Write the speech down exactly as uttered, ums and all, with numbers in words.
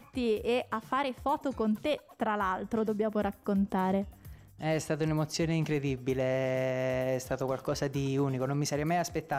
e a fare foto con te, tra l'altro, dobbiamo raccontare. È stata un'emozione incredibile, è stato qualcosa di unico, non mi sarei mai aspettato